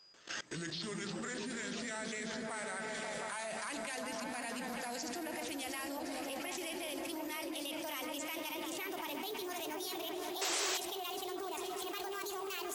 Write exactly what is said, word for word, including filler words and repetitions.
Elecciones presidenciales para a, alcaldes y para diputados. Esto es lo que ha señalado el presidente del Tribunal Electoral, que están garantizando para el veintinueve de noviembre elecciones generales en Honduras. Sin embargo, no ha habido una